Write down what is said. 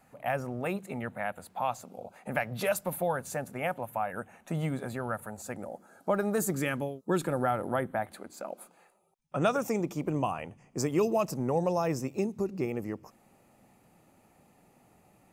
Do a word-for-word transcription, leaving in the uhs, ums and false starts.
as late in your path as possible. In fact, just before it's sent to the amplifier to use as your reference signal. But in this example, we're just going to route it right back to itself. Another thing to keep in mind is that you'll want to normalize the input gain of your